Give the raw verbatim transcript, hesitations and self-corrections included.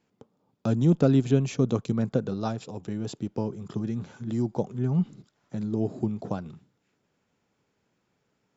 a new television show documented the lives of various people including Liew Geok Leong and Loh Hoong Kwan